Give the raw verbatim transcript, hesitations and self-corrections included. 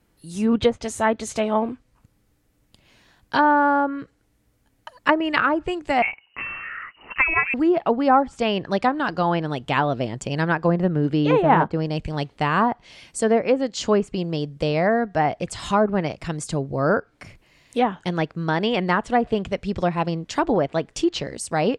you just decide to stay home? Um, I mean, I think that we we are staying, like, I'm not going and like gallivanting. I'm not going to the movies. Yeah, yeah. I'm not doing anything like that. So there is a choice being made there, but it's hard when it comes to work. Yeah. And like money. And that's what I think that people are having trouble with, like teachers, right?